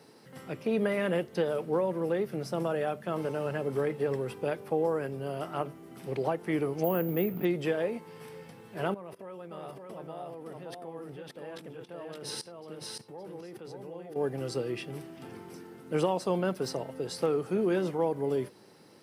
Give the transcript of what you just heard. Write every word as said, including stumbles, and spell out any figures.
A key man at uh, World Relief, and somebody I've come to know and have a great deal of respect for, and uh, I would like for you to, one, meet B J, and I'm going to throw him a, a ball over in his court and just ask him to tell us, tell us World Relief is a global organization. There's also a Memphis office, so who is World Relief?